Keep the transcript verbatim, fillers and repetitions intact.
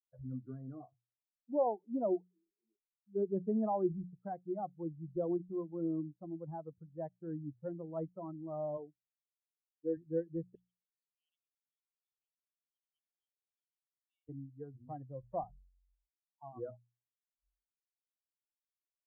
letting them drain off. Well, you know, the the thing that always used to crack me up was you go into a room, someone would have a projector, you turn the lights on low. They're, they're, this, and you're trying to build trust. Um, yeah.